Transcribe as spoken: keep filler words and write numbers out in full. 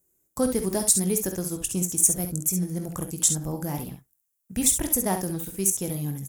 който е водач на листата за общински съветници на Демократична България. Бивш председател на Софийския районен